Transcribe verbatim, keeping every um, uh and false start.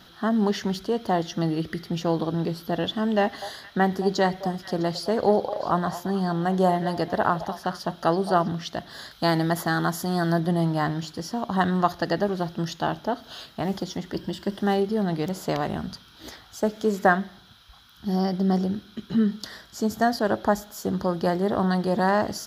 həm mış-mış deyə tərcümə edirik, bitmiş olduğunu göstərir, həm də məntiqi cəhətdən fikirləşsək, o anasının yanına gələnə qədər artıq saç-saqqalı uzanmışdı. Yəni, məsələn, anasının yanına dünən gəlmişdisə, həmin vaxta qədər uzatmışdı artıq. Yəni, keçmiş, bitmiş götürməliydik, ona görə C variantı. səkkizdən deməli, since-dən sonra past simple gəlir, ona görə